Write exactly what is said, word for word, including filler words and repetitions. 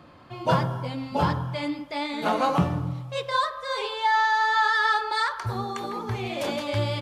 バッテンバッテンテン。